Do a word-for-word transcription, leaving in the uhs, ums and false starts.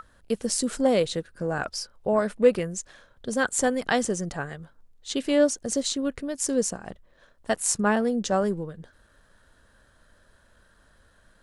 if the souffle should collapse, or if Wiggins does not send the ices in time. She feels as if she would commit suicide, that smiling, jolly woman.